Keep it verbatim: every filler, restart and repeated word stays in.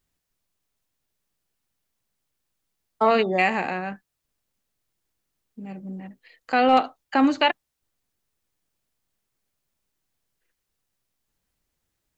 Oh iya, heeh. Benar-benar. Kalau kamu sekarang